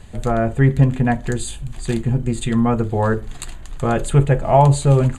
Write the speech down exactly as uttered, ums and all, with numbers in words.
Uh, three pin connectors, so you can hook these to your motherboard. But Swiftech also includes